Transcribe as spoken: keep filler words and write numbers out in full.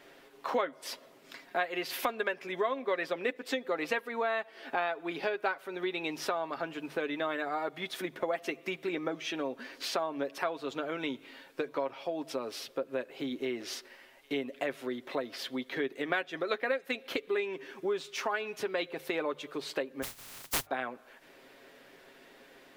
Quote, uh, it is fundamentally wrong. God is omnipotent. God is everywhere. Uh, we heard that from the reading in Psalm one thirty-nine, a beautifully poetic, deeply emotional psalm that tells us not only that God holds us, but that he is in every place we could imagine. But look, I don't think Kipling was trying to make a theological statement about